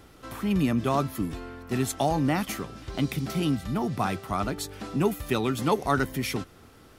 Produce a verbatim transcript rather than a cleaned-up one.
Premium dog food that is all natural and contains no byproducts, no fillers, no artificial